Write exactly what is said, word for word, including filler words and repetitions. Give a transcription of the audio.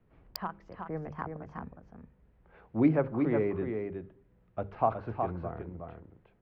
toxic, toxic for your metabolism. Your metabolism. We have created, we have created a toxic, a toxic environment. environment.